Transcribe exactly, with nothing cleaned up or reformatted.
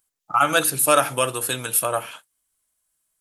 عمل في الفرح برضه، فيلم الفرح.